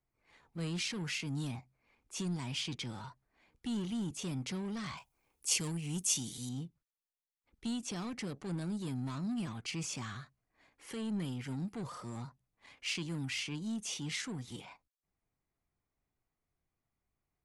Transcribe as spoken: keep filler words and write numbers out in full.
唯受是念，今来世者，必力见周赖，求于己宜。彼矫者不能引王渺之暇，非美容不合，是用时依其数也。